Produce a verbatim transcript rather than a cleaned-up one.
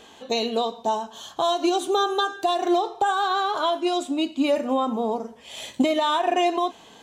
pelota. Adiós mamá Carlota, adiós mi tierno amor de la remota.